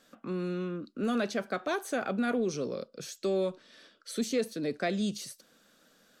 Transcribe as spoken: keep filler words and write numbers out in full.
Но, начав копаться, обнаружила, что существенное количество